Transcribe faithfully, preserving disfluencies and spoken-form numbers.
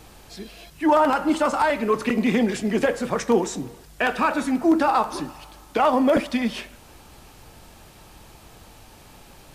Johann hat nicht aus Eigennutz gegen die himmlischen Gesetze verstoßen. Er tat es in guter Absicht. Darum möchte ich...